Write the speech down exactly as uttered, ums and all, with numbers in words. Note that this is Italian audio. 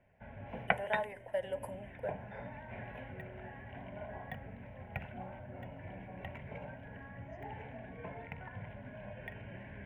L'orario è quello comunque.